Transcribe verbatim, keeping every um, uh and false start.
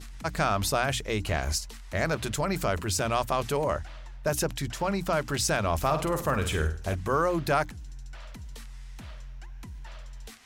dot com slash ACAST and up to twenty-five percent off outdoor. That's up to twenty-five percent off outdoor furniture at burrow dot com.